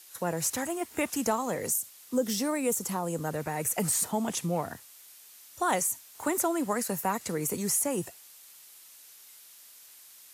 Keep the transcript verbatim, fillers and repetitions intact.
sweater starting at fifty dollars, luxurious Italian leather bags, and so much more. Plus, Quince only works with factories that use safe,